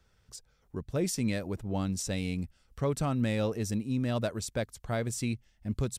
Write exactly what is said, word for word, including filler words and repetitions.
replacing it with one saying, Proton Mail is an email that respects privacy and puts